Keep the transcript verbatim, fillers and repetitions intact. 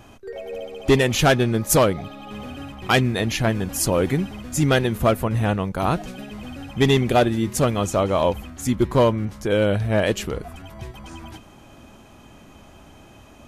Den entscheidenden Zeugen. Einen entscheidenden Zeugen? Sie meinen im Fall von Herrn Engarde? Wir nehmen gerade die Zeugenaussage auf. Sie bekommt, äh, Herr Edgeworth.